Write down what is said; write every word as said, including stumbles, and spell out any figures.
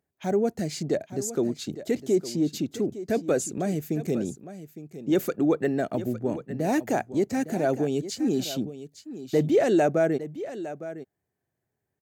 har wata shida da suka wuce. Kyarkeci ya ce, to, tabbas mahaifinka ne ya faɗi waɗannan abubuwan. Da haka ya taka ragon ya cinye shi. Ɗabi'ar labarin